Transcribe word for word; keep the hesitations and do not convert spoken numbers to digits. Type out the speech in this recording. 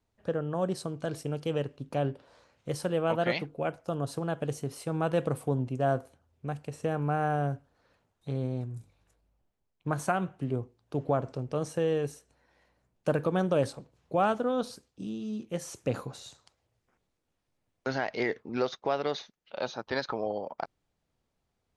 pero no horizontal, sino que vertical. Eso le va a dar a Ok. tu cuarto, no sé, una percepción más de profundidad, más que sea más, eh, más amplio tu cuarto. Entonces, te recomiendo eso, cuadros y espejos. O sea, eh, los cuadros, o sea, tienes como